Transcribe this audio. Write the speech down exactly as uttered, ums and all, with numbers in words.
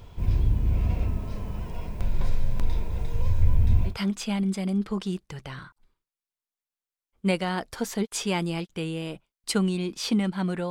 당치 않은 자는 복이 있도다. 내가 토설치 아니할 때에 종일 신음함으로